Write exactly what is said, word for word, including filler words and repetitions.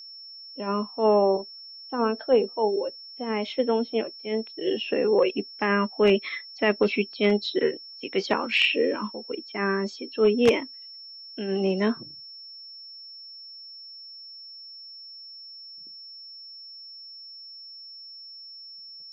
然后上完课以后，我在市中心有兼职，所以我一般会再过去兼职几个小时，然后回家写作业。嗯，你呢？